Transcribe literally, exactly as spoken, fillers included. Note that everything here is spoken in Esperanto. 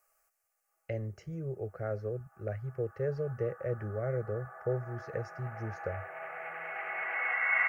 En tiu okazo la hipotezo de Eduardo povus esti ĝusta.